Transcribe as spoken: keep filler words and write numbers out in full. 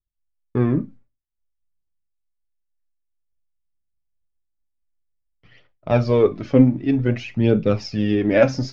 Mhm. Also von ihnen wünsche ich mir, dass sie im ersten